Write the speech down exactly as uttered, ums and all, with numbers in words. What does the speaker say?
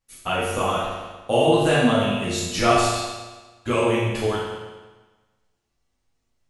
I thought, all of that money is just going toward